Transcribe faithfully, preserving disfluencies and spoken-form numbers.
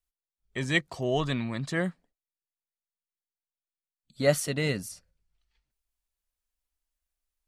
Is it cold in winter? Yes, it is.